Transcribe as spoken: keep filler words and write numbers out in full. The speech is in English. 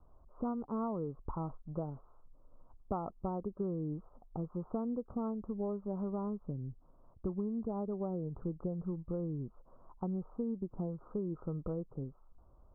Some hours passed thus, but by degrees, as the sun declined towards the horizon, the wind died away into a gentle breeze, and the sea became free from breakers.